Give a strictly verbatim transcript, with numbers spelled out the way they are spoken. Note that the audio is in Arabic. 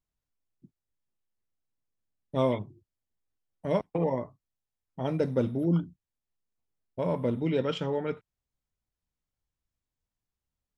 اه اه هو عندك بلبول. اه بلبول يا باشا هو ملك.